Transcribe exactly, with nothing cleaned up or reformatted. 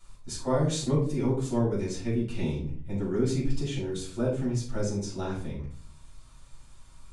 The squire smote the oak floor with his heavy cane, and the rosy petitioners fled from his presence laughing.